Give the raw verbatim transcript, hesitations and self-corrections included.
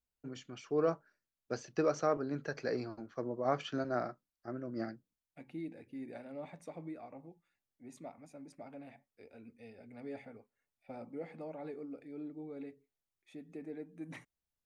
مش مشهورة، بس بتبقى صعب ان انت تلاقيهم، فما بعرفش ان انا اعملهم يعني. اكيد اكيد، يعني انا واحد صاحبي اعرفه بيسمع مثلا، بيسمع اغاني ح- اجنبيه حلوه، فبيروح يدور عليه، يقول له، يقول لجوجل ايه، شد